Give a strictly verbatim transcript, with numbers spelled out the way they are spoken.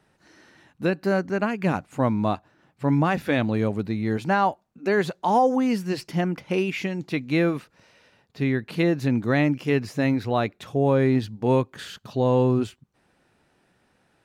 that uh, that I got from uh, from my family over the years. Now, there's always this temptation to give to your kids and grandkids things like toys, books, clothes,